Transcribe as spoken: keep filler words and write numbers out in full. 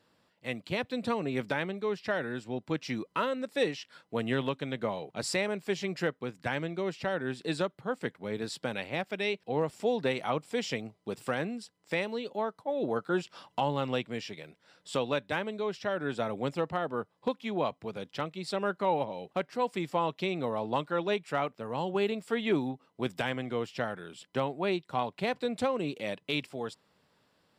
And Captain Tony of Diamond Ghost Charters will put you on the fish when you're looking to go. A salmon fishing trip with Diamond Ghost Charters is a perfect way to spend a half a day or a full day out fishing with friends, family, or co-workers all on Lake Michigan. So let Diamond Ghost Charters out of Winthrop Harbor hook you up with a chunky summer coho, a trophy fall king, or a lunker lake trout. They're all waiting for you with Diamond Ghost Charters. Don't wait. Call Captain Tony at eight four six